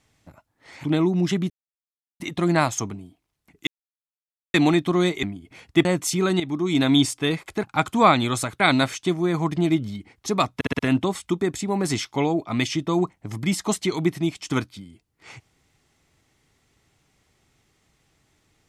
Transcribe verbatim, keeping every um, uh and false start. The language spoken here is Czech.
tunelů může být i trojnásobný. I monitoruje I M I. Ty cíleně budují na místech, které aktuální rozsah navštěvuje hodně lidí. Třeba tento vstup je přímo mezi školou a mešitou v blízkosti obytných čtvrtí.